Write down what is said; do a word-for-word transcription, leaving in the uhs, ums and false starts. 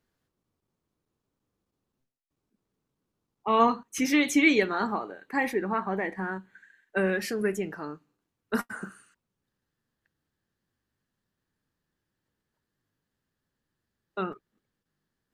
哦，其实其实也蛮好的，碳水的话，好歹它，呃，胜在健康。嗯